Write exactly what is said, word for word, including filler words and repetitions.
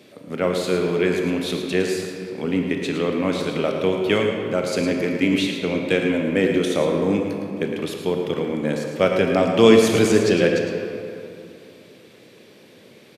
Vreau să urez mult succes olimpicilor noștri la Tokyo, dar să ne gândim și pe un termen mediu sau lung pentru sportul românesc, poate în al doisprezecelea